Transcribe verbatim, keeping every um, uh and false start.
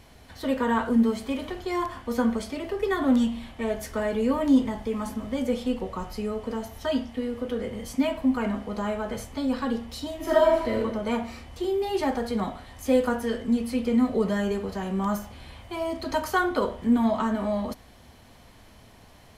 それから運動している時やお散歩している時などに、えー、使えるようになっていますので、ぜひご活用ください。ということでですね、今回のお題はですね、やはりティーンズライフということで、ティーンネイジャーたちの生活についてのお題でございます。えー、っとたくさんとのあの